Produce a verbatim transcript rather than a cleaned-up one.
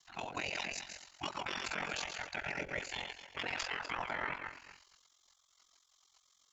Oh, wait, guys. Welcome to the Daily Briefing. My name is Aaron Malvera.